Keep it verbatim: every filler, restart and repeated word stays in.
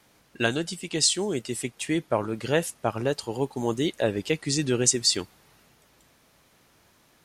La notification est effectuée par le greffe par lettre recommandée avec accusé de réception.